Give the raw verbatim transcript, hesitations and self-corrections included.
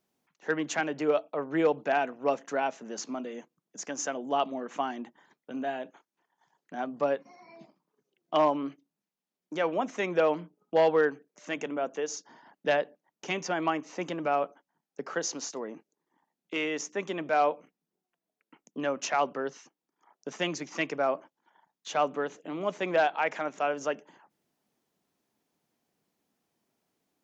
Heard me trying to do a, a real bad rough draft of this Monday. It's going to sound a lot more refined than that. Uh, but, um, yeah, one thing, though, while we're thinking about this, that came to my mind thinking about the Christmas story is thinking about, you know, childbirth, the things we think about childbirth. And one thing that I kind of thought of is like,